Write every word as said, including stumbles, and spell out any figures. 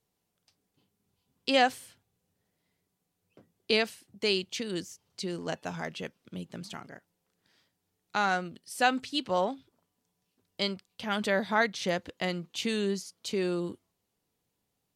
if if they choose to let the hardship make them stronger. Um, some people encounter hardship and choose to